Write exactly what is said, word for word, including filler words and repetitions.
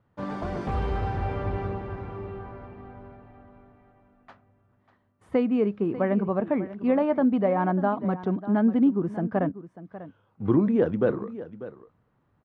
செய்தி அறிக்கை வழங்குபவர்கள் இளையதம்பி தயானந்தா மற்றும் நந்தினி குருசங்கரன். புருண்டி அதிபர்